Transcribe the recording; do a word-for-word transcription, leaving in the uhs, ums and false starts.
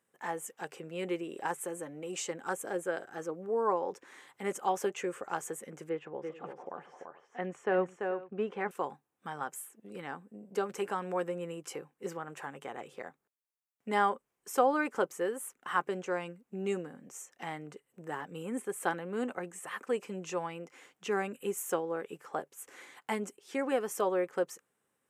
as a community, us as a nation, us as a as a world, and it's also true for us as individuals, of course. And so, so be careful, my loves. You know, don't take on more than you need to, is what I'm trying to get at here. Now, solar eclipses happen during new moons, and that means the sun and moon are exactly conjoined during a solar eclipse. And here we have a solar eclipse